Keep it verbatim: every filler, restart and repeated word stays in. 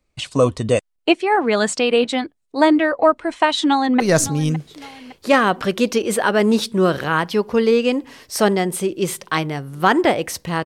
flow today. If you're a real estate agent, lender, or professional in Jasmin. Ja, Brigitte ist aber nicht nur Radiokollegin, sondern sie ist eine Wanderexpertin.